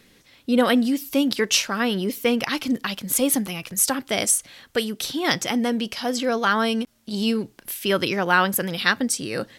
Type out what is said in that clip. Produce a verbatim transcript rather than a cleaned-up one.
You know, and you think you're trying, you think I can I can say something, I can stop this, but you can't. And then because you're allowing, you feel that you're allowing something to happen to you,